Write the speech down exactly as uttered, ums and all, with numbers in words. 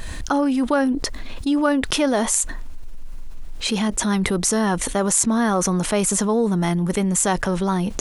"Oh, you won't. You won't kill us." She had time to observe that there were smiles on the faces of all the men within the circle of light.